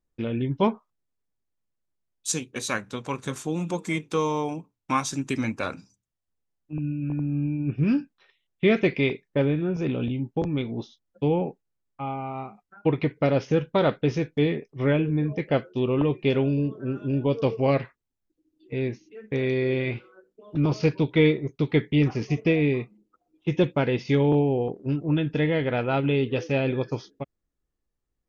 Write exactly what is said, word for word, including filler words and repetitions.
¿El Olimpo? Sí, exacto, porque fue un poquito más sentimental. Mm, ujú. Fíjate que Cadenas del Olimpo me gustó, ah, porque para ser para P S P realmente capturó lo que era un, un, un God of War. Este, no sé tú qué, tú qué pienses, si te, si te pareció un- una entrega agradable, ya sea el God of War.